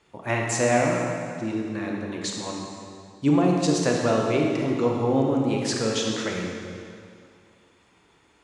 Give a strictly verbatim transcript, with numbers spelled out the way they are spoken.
Aunt Sarah, pleaded Nan the next morning, you might just as well wait and go home on the excursion train.